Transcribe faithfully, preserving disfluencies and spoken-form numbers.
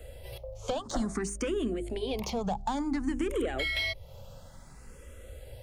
Thank you for staying with me until the end of the video.